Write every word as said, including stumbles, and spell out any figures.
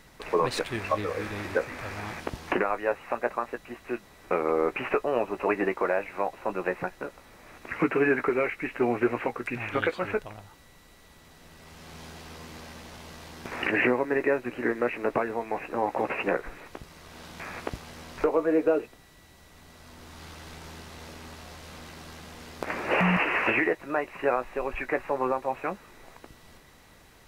Est-ce que je l'ai vu là, il était pas loin. Killer Avia six cent quatre-vingt-sept piste, euh, piste onze, autorisé décollage, vent cent degrés cinq nœuds. Autorisé décollage, piste onze, défonçant coquille six cent quatre-vingt-sept. Je remets les gaz de Kilo Image, on n'a pas arrivé en compte finale. Je remets les gaz. Juliette Mike Sierra, c'est reçu, quelles sont vos intentions?